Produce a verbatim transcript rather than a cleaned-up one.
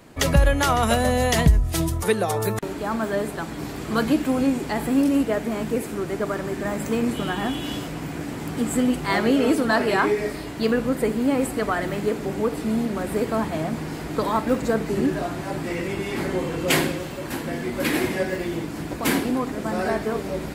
करना है व्लॉग। क्या मज़ा है इसका। बाकी ट्रूली ऐसे ही नहीं कहते हैं कि इस फ्लूटे के बारे में इतना इसलिए नहीं सुना है, इसलिए एवं ही नहीं सुना गया, ये बिल्कुल सही है इसके बारे में, ये बहुत ही मज़े का है। तो आप लोग जब भी पानी मोटर बंद कर दो।